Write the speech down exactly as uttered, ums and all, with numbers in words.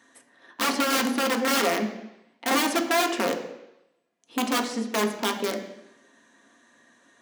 I shall add a foot of water, and that's a portrait. He touched his breast pocket.